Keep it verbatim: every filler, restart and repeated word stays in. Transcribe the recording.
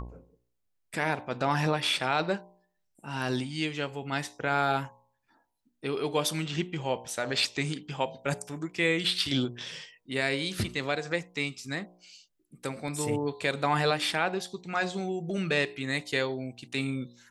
Cara, pra dar uma relaxada, ali eu já vou mais pra. Eu, eu gosto muito de hip hop, sabe? Acho que tem hip hop pra tudo que é estilo. E aí, enfim, tem várias vertentes, né? Então, quando Sim. eu quero dar uma relaxada, eu escuto mais o boom bap, né? Que é o que tem